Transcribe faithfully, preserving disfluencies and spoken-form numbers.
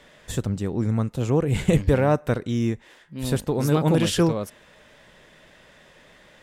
Что там делал? И монтажер, и оператор, и mm-hmm. все, что он, он решил... Ситуация.